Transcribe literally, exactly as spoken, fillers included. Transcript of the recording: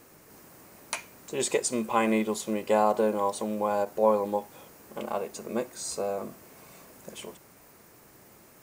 So just get some pine needles from your garden or somewhere, boil them up and add it to the mix. Um,